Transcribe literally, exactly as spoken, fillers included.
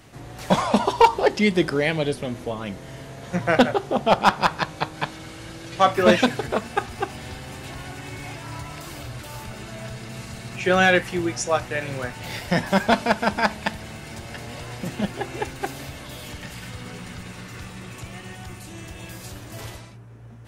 Dude, the grandma just went flying. Population. She only had a few weeks left anyway.